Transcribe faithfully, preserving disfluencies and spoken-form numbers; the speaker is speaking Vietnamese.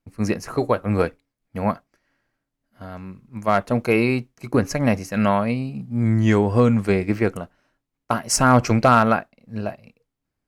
phương diện sức khỏe con người, đúng không ạ? À, và trong cái cái quyển sách này thì sẽ nói nhiều hơn về cái việc là tại sao chúng ta lại lại